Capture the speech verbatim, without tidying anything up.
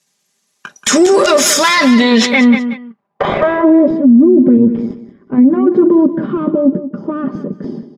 Tour of Flanders and Paris Rubik's are notable cobbled classics.